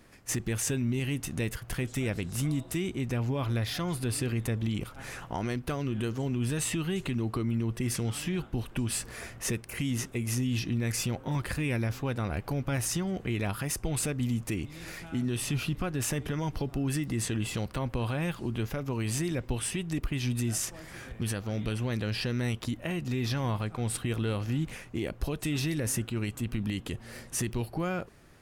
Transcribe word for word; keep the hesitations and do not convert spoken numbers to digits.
Ces personnes méritent d'être traitées avec dignité et d'avoir la chance de se rétablir. En même temps, nous devons nous assurer que nos communautés sont sûres pour tous. Cette crise exige une action ancrée à la fois dans la compassion et la responsabilité. Il ne suffit pas de simplement proposer des solutions temporaires ou de favoriser la poursuite des préjudices. Nous avons besoin d'un chemin qui aide les gens à reconstruire leur vie et à protéger la sécurité publique. C'est pourquoi